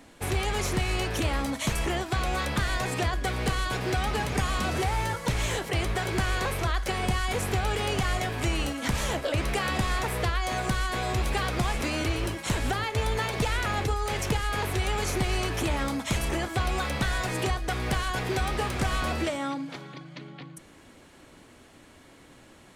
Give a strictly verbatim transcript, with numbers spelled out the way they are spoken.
Сливочный крем скрывала от взглядов так много проблем. Приторно-сладкая история любви, липко растаяла у входной двери. Ванильная булочка, сливочный крем скрывала от взглядов так много проблем.